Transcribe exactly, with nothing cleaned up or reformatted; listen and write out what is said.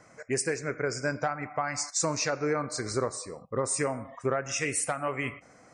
Jesteśmy prezydentami państw sąsiadujących z Rosją. Rosją, która dzisiaj stanowi